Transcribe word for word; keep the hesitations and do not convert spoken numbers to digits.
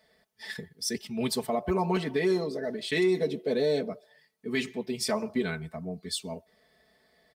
Eu sei que muitos vão falar, pelo amor de Deus, H B, chega de pereba. Eu vejo potencial no Pirani, tá bom, pessoal?